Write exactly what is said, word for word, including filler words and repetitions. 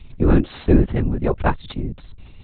You won't soothe him with your platitudes.